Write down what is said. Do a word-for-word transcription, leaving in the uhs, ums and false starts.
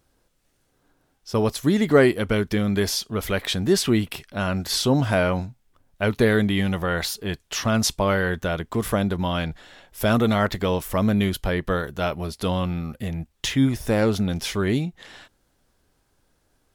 So what's really great about doing this reflection this week, and somehow out there in the universe, it transpired that a good friend of mine found an article from a newspaper that was done in two thousand three.